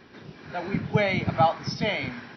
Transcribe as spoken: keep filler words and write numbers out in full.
that we weigh about the same